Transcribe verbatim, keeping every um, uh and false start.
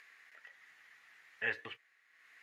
Estos